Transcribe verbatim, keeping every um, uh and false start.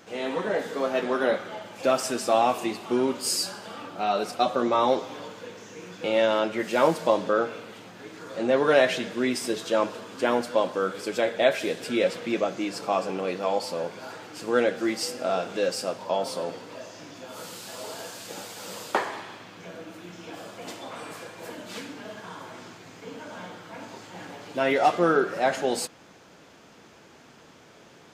And we're going to go ahead and we're going to dust this off, these boots, uh, this upper mount, and your jounce bumper. And then we're going to actually grease this jump, jounce bumper, because there's actually a T S P about these causing noise also. So we're going to grease uh, this up also. Now your upper actual